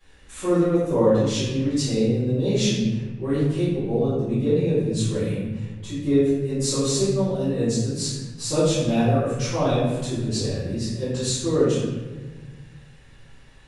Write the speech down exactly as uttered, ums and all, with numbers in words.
Further authority should be retained in the nation were he capable at the beginning of his reign to give in so signal an instance such manner of triumph to his enemies and discouragement.